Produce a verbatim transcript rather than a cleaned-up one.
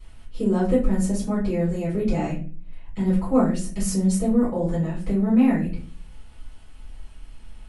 He loved the princess more dearly every day, and of course, as soon as they were old enough, they were married.